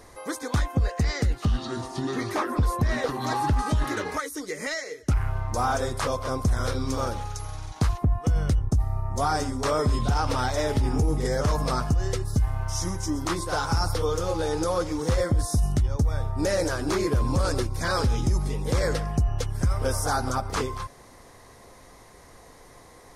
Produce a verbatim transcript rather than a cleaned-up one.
Risk your life on the edge. We come from the stairs. If you won't get a price on your head. Why they talk I'm counting money? Why you worried about my every move? Get off my shoot you, reach the hospital and all you hear is man, I need a money counter, you can hear it beside my pit.